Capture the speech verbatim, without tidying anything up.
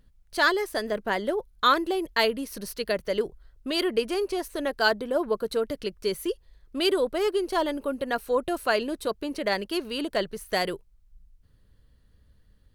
చాలా సందర్భాల్లో, online ID సృష్టికర్తలు మీరు డిజైన్ చేస్తున్న కార్డులో ఒక చోట క్లిక్ చేసి, మీరు ఉపయోగించాలనుకుంటున్న ఫోటో ఫైల్ను చొప్పించడానికి వీలు కల్పిస్తారు.